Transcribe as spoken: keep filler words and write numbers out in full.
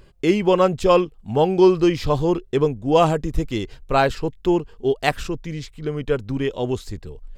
এই বনাঞ্চল মঙ্গলদৈ শহর এবং গুয়াহাটি থেকে প্রায় সত্তর ও একশো তিরিশ কিলোমিটার দূরে অবস্থিত